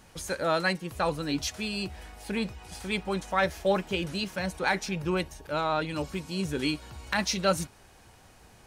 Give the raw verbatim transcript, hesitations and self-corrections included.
uh, nineteen thousand H P, three point five, four K defense to actually do it, uh, you know, pretty easily. Actually does it